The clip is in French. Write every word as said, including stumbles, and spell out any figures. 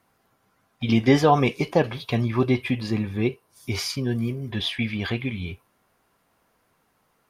Il est désormais établi qu'un niveau d'études élevé est synonyme de suivi régulier.